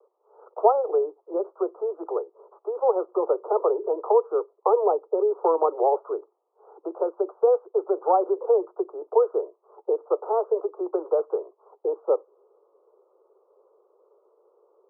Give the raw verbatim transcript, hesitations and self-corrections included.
Quietly, yet strategically, Stifel has built a company and culture unlike any firm on Wall Street. Because success is the drive it takes to keep pushing. It's the passion to keep investing. It's the